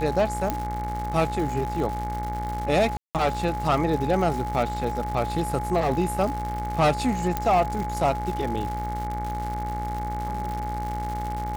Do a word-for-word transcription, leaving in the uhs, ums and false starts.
edersem parça ücreti yok. Eğer ki parça tamir edilemez bir parçaysa, parçayı satın aldıysam parça ücreti artı üç saatlik emeğim.